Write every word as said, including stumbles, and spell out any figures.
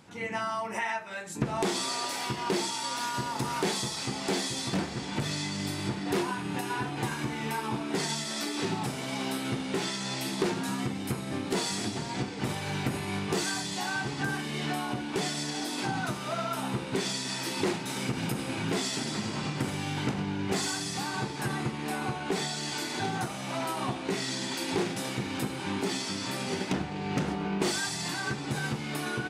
Get on heaven's door.